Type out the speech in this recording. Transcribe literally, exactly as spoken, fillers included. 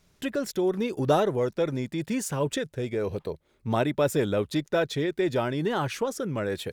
Electrical સ્ટોરની ઉદાર વળતર નીતિથી સાવચેત થઈ ગયો હતો, મારી પાસે લવચીકતા છે તે જાણીને આશ્વાસન મળે છે.